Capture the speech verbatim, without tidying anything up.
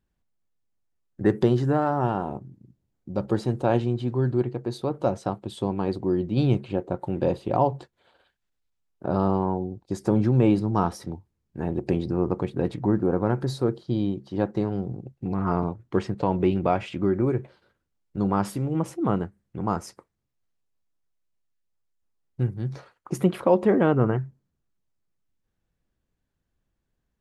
Depende da, da porcentagem de gordura que a pessoa tá. Se é uma pessoa mais gordinha, que já tá com B F alto, ahn, questão de um mês no máximo, né? Depende do- da quantidade de gordura. Agora, a pessoa que, que já tem um, uma percentual bem baixa de gordura, no máximo uma semana, no máximo. Uhum. Porque você tem que ficar alternando, né?